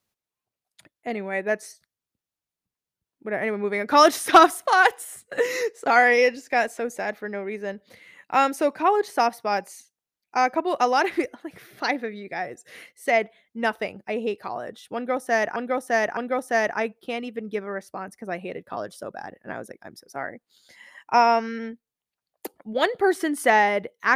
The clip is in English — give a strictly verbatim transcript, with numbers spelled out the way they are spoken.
Anyway, that's what anyway, moving on. College soft spots. Sorry, it just got so sad for no reason. Um, so college soft spots, a couple a lot of you like five of you guys said, "Nothing. I hate college." One girl said one girl said one girl said, "I can't even give a response 'cause I hated college so bad." And I was like, "I'm so sorry." Um, one person said